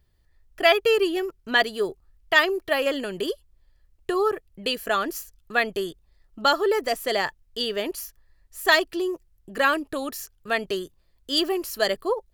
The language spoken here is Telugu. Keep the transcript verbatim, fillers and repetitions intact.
క్రైటీరియం మరియు టైమ్ ట్రయల్ నుండి టూర్ డి ఫ్రాన్స్ వంటి బహుళ దశల ఈవెంట్స్, సైక్లింగ్ గ్రాండ్ టూర్స్ వంటి ఈవెంట్స్ వరకు.